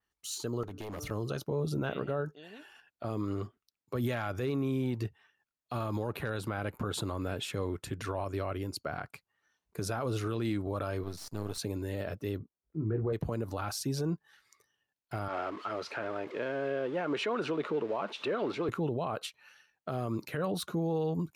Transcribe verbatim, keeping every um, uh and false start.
similar to Game of Thrones, I suppose, in that mm-hmm. regard. Mm-hmm. Um, but yeah, they need a more charismatic person on that show to draw the audience back. Because that was really what I was noticing in the at the midway point of last season. Um, I was kind of like, uh, yeah, Michonne is really cool to watch. Daryl is really cool to watch. Um, Carol's cool.